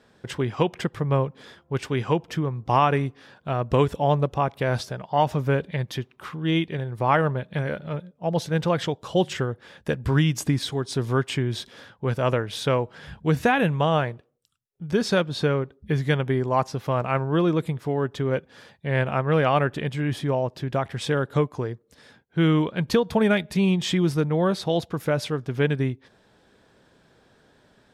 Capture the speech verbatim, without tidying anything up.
which we hope to promote, which we hope to embody uh, both on the podcast and off of it, and to create an environment and a, a, almost an intellectual culture that breeds these sorts of virtues with others. So with that in mind, this episode is going to be lots of fun. I'm really looking forward to it, and I'm really honored to introduce you all to Doctor Sarah Coakley, who until twenty nineteen, she was the Norris Hulse Professor of Divinity